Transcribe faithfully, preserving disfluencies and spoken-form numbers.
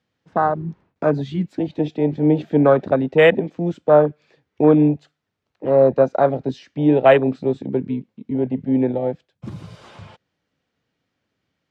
Farben. Also Schiedsrichter stehen für mich für Neutralität im Fußball und äh, dass einfach das Spiel reibungslos über die, über die Bühne läuft.